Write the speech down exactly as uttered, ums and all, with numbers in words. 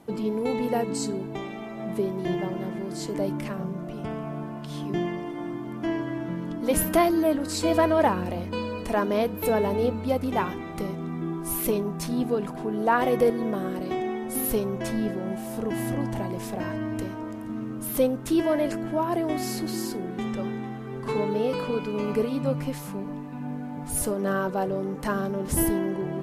Di nubi laggiù veniva una voce dai campi, chiù. Le stelle lucevano rare tra mezzo alla nebbia di latte. Sentivo il cullare del mare, sentivo un frufru tra le fratte. Sentivo nel cuore un sussulto, come eco d'un grido che fu. Sonava lontano il singulto.